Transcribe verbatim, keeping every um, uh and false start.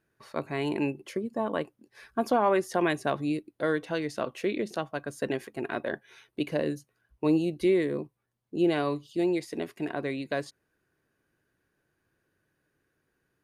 Okay, and treat that like that's why I always tell myself you or tell yourself, treat yourself like a significant other because when you do, you know, you and your significant other, you guys